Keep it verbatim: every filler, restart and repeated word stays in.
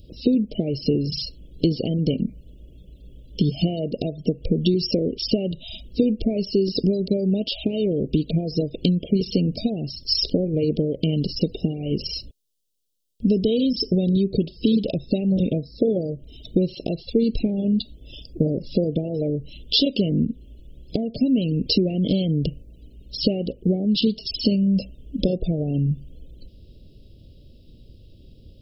food prices is ending. The head of the producer said food prices will go much higher because of increasing costs for labor and supplies. The days when you could feed a family of four with a three-pound or four-dollar chicken are coming to an end, said Ranjit Singh Boparan.